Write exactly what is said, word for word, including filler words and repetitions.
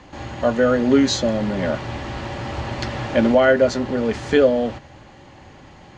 are very loose on there, and the wire doesn't really fill